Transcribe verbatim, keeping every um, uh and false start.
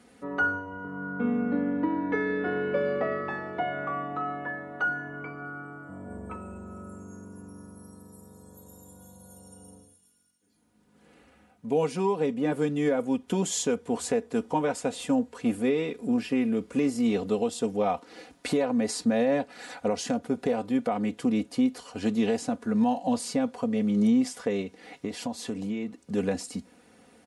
Bonjour et bienvenue à vous tous pour cette conversation privée où j'ai le plaisir de recevoir Pierre Messmer. Alors je suis un peu perdu parmi tous les titres, je dirais simplement ancien Premier ministre et, et chancelier de l'Institut.